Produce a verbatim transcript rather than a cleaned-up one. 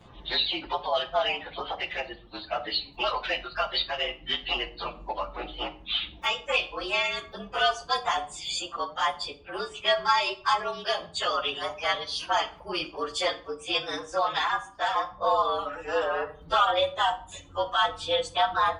Şimdi fotoğrafı arayın kısılsa tekrar ediyoruz kardeşim. No, credo scappare è troppo qualcosa. Hai trebuie împrospătați și copaci, plus că mai alungăm ciorile care își fac cuiburi cel puțin în zona asta. Or, toaletat copacii ăștia mari.